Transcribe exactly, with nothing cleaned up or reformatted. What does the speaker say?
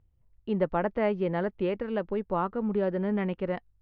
இந்த படத்த என்னால தியேட்டர்ல போய் பார்க்க முடியாதுன்னு நெனைக்கிறேன்.